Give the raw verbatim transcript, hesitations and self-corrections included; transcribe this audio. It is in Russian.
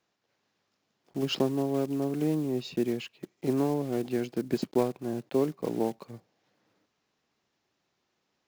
вышло новое обновление сережки и новая одежда бесплатная только локо